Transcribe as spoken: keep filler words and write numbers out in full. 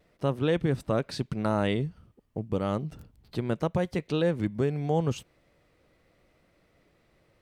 Τα βλέπει αυτά, ξυπνάει ο Μπραντ και μετά πάει και κλέβει. Μπαίνει μόνος